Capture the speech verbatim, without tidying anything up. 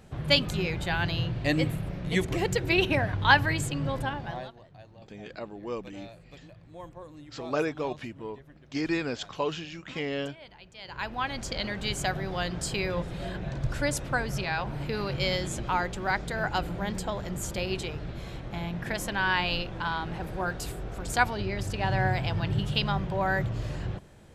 Thank you, Johnny. And it's, it's good to be here every single time. I love it. I don't think it ever will be. More importantly, you so let it go, people. Get in as close as you can. I did. I did. I wanted to introduce everyone to Chris Prozio, who is our Director of Rental and Staging. And Chris and I um, have worked for several years together, and when he came on board,